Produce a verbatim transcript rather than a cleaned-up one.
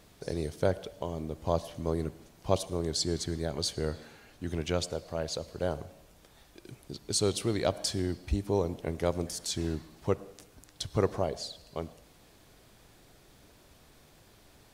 any effect on the parts per million of, parts per million of C O two in the atmosphere, you can adjust that price up or down. So it's really up to people and, and governments to put to put a price on